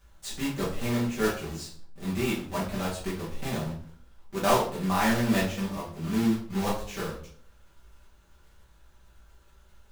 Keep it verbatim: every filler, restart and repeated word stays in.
Speak of Hingham churches, indeed one cannot speak of Hingham without admiring mention of the New North Church.